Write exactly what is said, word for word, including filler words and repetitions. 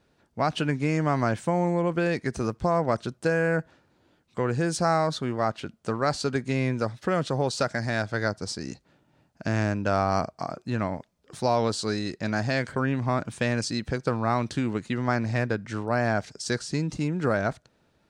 watching a game on my phone a little bit, get to the pub, watch it there, go to his house, we watch it the rest of the game, the, pretty much the whole second half I got to see. And, uh, uh, you know, flawlessly. And I had Kareem Hunt in fantasy, picked him round two, but keep in mind I had a draft, sixteen-team draft.